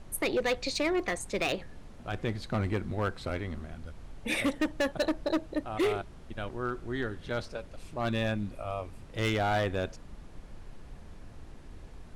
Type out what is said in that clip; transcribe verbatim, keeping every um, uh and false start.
that you'd like to share with us today? I think it's going to get more exciting, Amanda. uh, you know, we're we are just at the front end of A I that